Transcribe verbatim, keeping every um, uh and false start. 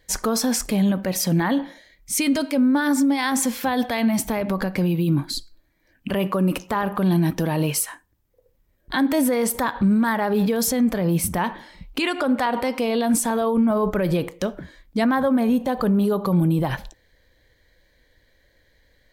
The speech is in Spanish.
Las cosas que en lo personal siento que más me hace falta en esta época que vivimos: reconectar con la naturaleza. Antes de esta maravillosa entrevista, quiero contarte que he lanzado un nuevo proyecto llamado Medita Conmigo Comunidad.